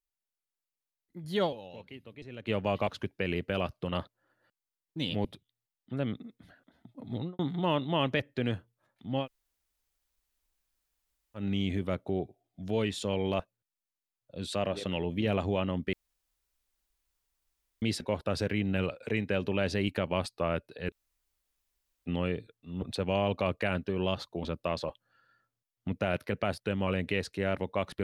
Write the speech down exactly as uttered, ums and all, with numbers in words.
Joo. Toki, toki silläkin on vaan kaksikymmentä peliä pelattuna. Niin. Mut mä oon, mä oon pettynyt. Mä oon niin hyvä kuin voisi olla. Saras on ollut vielä huonompi. Missä kohtaa se rinnel, rinteellä tulee se ikä vastaan, että et noi, se vaan alkaa kääntyä laskuun se taso. Mutta tällä hetkellä päästöjen maalien keskiarvo kaksi